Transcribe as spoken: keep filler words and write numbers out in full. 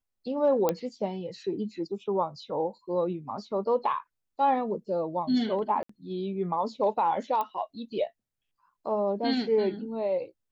因为我之前也是一直就是网球和羽毛球都打，当然我的网球嗯打得比羽毛球反而是要好一点，呃，但是因嗯为